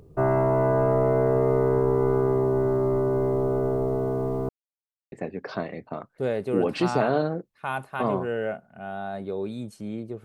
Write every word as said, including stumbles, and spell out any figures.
再去看一看。对，就是我之前他他就是、嗯、呃有一集就是